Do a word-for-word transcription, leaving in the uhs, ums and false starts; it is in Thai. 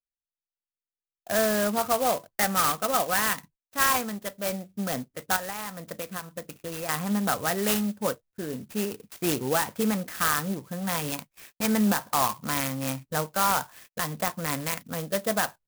เออ เพราะเขาบอก แต่หมอก็บอกว่า ใช่ มันจะเป็นเหมือน แต่ตอนแรกมันจะไปทำปฏิกิริยาให้มันแบบว่าเร่งผดผื่นที่สิวอะ ที่มันค้างอยู่ข้างในอะ ให้มันแบบออกมาไง แล้วก็หลังจากนั้นน่ะ มันก็จะแบบ